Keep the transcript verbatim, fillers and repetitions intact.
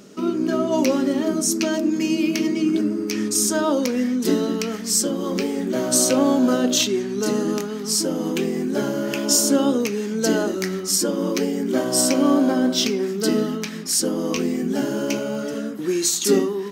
No one else but me and you, so in love, so in love, so much in love, so in love, so in love, so in love, so much in love, so in love. We stroll